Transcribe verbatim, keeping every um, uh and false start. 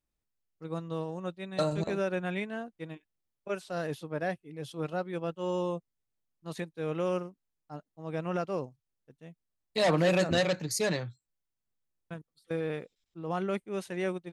Porque cuando uno tiene choque Ajá. de adrenalina, tiene fuerza, es súper ágil, es súper rápido para todo, no siente dolor, a- como que anula todo, ¿cachai? Claro, pues no hay, Entonces, re- no hay claro, restricciones. entonces lo más lógico sería que